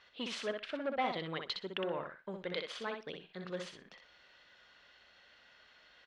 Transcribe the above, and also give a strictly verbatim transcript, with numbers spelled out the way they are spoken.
He slipped from the bed and went to the door, opened it slightly, and listened.